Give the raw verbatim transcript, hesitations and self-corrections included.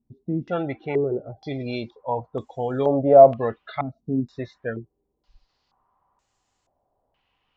The station became an affiliate of the Columbia Broadcasting System.